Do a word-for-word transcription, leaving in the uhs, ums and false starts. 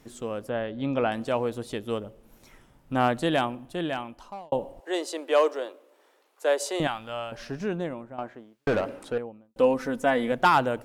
所在英格兰教会所写作的。那这两这两套任性标准，在信仰的实质内容上是一致的，所以我们都是在一个大的